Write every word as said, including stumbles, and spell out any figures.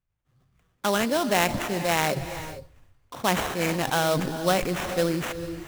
I want to go back to that question of what is Philly's